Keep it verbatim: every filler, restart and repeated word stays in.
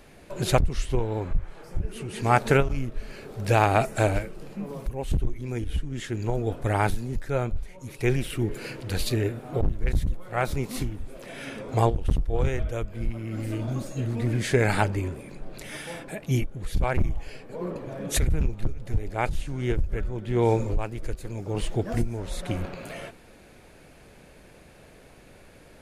Zato što su smatrali da e, prosto imaju suviše mnogo praznika i hteli su da se ovi verski praznici malo spoje da bi ljudi više radili. I u stvari crvenu delegaciju je predvodio vladika Crnogorsko-primorski